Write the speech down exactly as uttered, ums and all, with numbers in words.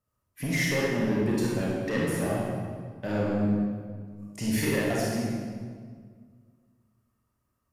Wie stellt man denn bitte beim Dämpfer ähm, die Feder, also die